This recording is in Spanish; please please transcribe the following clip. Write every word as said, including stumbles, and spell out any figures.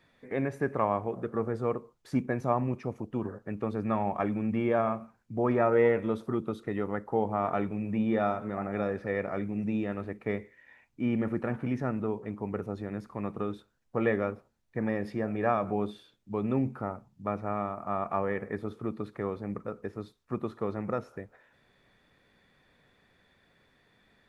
En este trabajo de profesor sí pensaba mucho a futuro. Entonces, no, algún día voy a ver los frutos que yo recoja, algún día me van a agradecer, algún día no sé qué. Y me fui tranquilizando en conversaciones con otros colegas que me decían, mira, vos, vos nunca vas a, a, a ver esos frutos que vos sembra- esos frutos que vos sembraste.